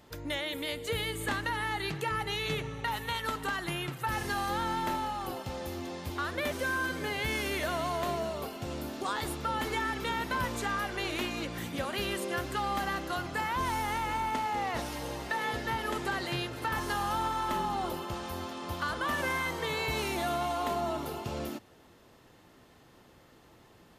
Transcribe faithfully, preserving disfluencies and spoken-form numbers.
Nei miei jeans americani, benvenuto all'inferno, amico mio. Puoi spogliarmi e baciarmi, io rischio ancora con te. Benvenuto all'inferno, amore mio.